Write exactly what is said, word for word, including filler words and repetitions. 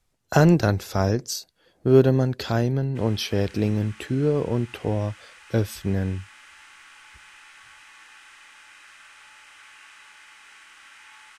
Andernfalls würde man Keimen und Schädlingen Tür und Tor öffnen.